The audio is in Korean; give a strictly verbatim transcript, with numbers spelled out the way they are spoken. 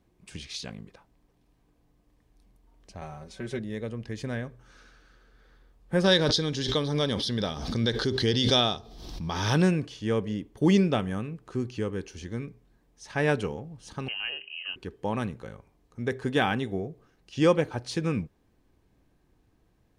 주식시장입니다. 자, 슬슬 이해가 좀 되시나요? 회사의 가치는 주식과는 상관이 없습니다. 근데 그 괴리가 많은 기업이 보인다면 그 기업의 주식은 사야죠. 사놓은 게 뻔하니까요. 근데 그게 아니고 기업의 가치는